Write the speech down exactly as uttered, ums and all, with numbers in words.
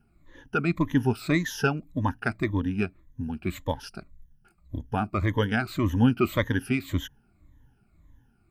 Também porque vocês são uma categoria muito exposta. O Papa reconhece os muitos sacrifícios